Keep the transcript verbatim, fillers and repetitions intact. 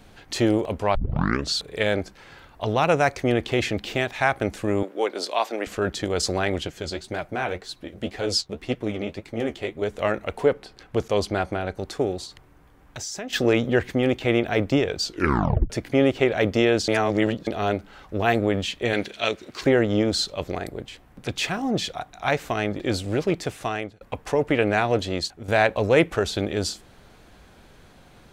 to a broad audience. And a lot of that communication can't happen through what is often referred to as the language of physics, mathematics, because the people you need to communicate with aren't equipped with those mathematical tools. Essentially, you're communicating ideas. To communicate ideas, you know, on language and a clear use of language. The challenge I find is really to find appropriate analogies that a layperson is